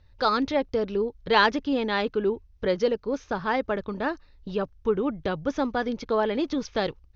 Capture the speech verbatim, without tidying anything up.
కాంట్రాక్టర్లు, రాజకీయ నాయకులు ప్రజలకు సహాయపడకుండా ఎప్పుడూ డబ్బు సంపాదించుకోవాలనే చూస్తారు.